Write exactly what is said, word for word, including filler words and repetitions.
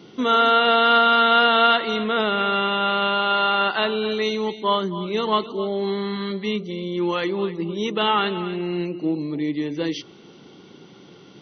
ماء ماء ليطهركم به ويذهب عنكم رجز